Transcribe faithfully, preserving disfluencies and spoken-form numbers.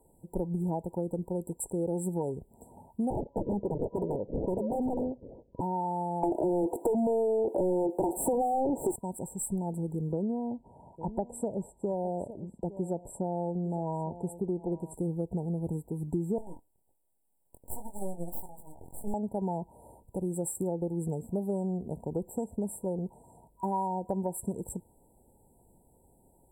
probíhá takový ten politický rozvoj. No, a k tomu pracoval šestnáct až osmnáct hodin denně a pak se ještě taky zapsal na ke studiu politických věd na univerzitu v Dijonu. S který zasílal do různých novin, jako do Čech, myslím, a tam vlastně i před